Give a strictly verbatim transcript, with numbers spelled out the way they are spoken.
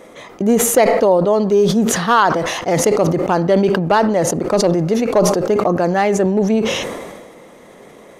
this sector don't they hit hard and sake of the pandemic badness because of the difficulty to take organize a movie